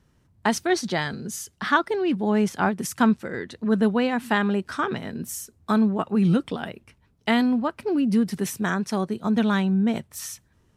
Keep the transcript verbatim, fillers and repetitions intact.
As first gens, how can we voice our discomfort with the way our family comments on what we look like? And what can we do to dismantle the underlying myths